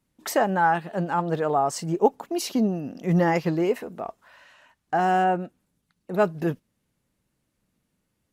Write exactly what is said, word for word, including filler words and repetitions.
zijn naar een andere relatie, die ook misschien hun eigen leven bouwt. Uh, wat be